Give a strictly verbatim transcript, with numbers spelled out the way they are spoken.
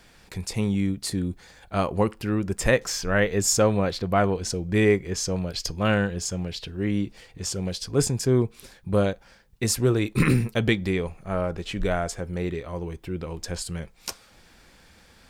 continue to uh, work through the text, right? It's so much. The Bible is so big. It's so much to learn. It's so much to read. It's so much to listen to. But it's really a big deal uh, that you guys have made it all the way through the Old Testament.